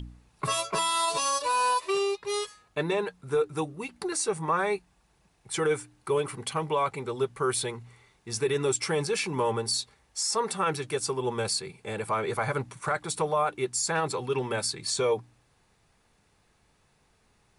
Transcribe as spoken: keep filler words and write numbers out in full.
And then the, the weakness of my sort of going from tongue blocking to lip pursing is that in those transition moments, sometimes it gets a little messy. And if I, if I haven't practiced a lot, it sounds a little messy. So